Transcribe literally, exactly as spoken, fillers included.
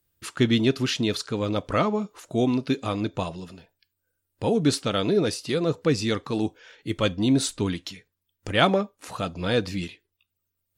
В кабинет Вышневского направо, в комнаты Анны Павловны. По обе стороны на стенах по зеркалу и под ними столики. Прямо входная дверь.